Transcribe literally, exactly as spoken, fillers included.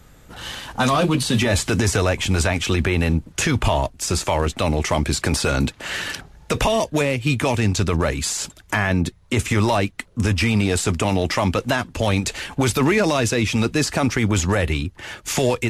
And I would suggest that this election has actually been in two parts as far as Donald Trump is concerned. The part where he got into the race, and, if you like, the genius of Donald Trump at that point, was the realization that this country was ready for its